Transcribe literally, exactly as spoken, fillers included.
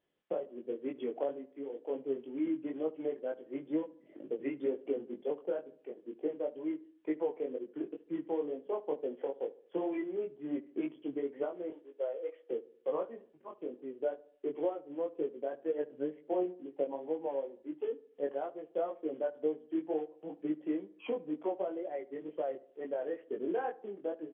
side with the video quality or content. We did not make that video. The videos can be doctored, it can be tampered with, people can replace people, and so forth and so forth. So we need it to be examined by experts. But what is important is that it was noted that at this point, Mister Mangoma was beaten at Harvest House, and that those people who beat him should be properly identified and arrested. And I think that is